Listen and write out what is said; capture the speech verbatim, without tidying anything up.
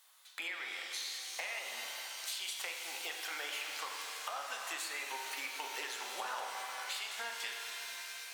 experience. And she's taking information from other disabled people as well. She's not just